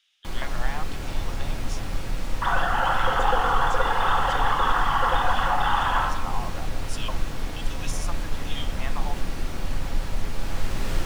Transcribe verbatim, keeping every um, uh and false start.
driving around, doing little things. So hopefully this is something for you and the whole